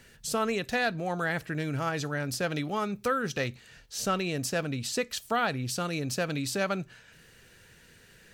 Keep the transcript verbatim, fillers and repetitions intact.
Sunny, a tad warmer, afternoon highs around seventy-one. Thursday, sunny and seventy-six. Friday, sunny and seventy-seven.